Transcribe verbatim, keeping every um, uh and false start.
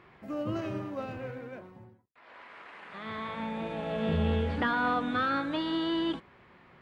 bluer. I saw Mommy